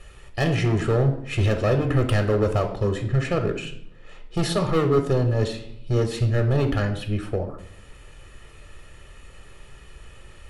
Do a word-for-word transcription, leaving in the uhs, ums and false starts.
As usual, she had lighted her candle without closing her shutters. He saw her within as he had seen her many times before.